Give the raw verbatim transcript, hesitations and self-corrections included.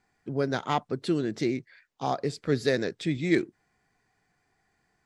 when the opportunity uh, is presented to you.